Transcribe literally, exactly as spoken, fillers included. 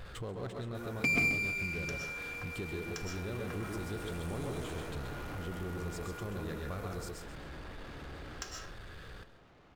Szła właśnie na temat używania Tindera. I kiedy opowiedziałem grupce dziewczyn o moim doświadczeniu, że byłem zaskoczony, jak bardzo